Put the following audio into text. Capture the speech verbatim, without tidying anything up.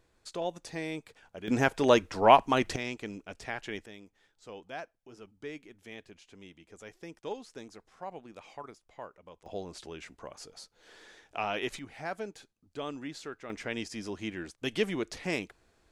install the tank. I didn't have to like drop my tank and attach anything. So that was a big advantage to me, because I think those things are probably the hardest part about the whole installation process. Uh, if you haven't done research on Chinese diesel heaters, they give you a tank,